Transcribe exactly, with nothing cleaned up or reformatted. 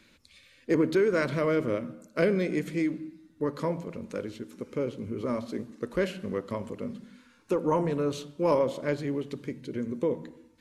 It would do that, however, only if he were confident, that is, if the person who's asking the question were confident, that Romulus was as he was depicted in the book.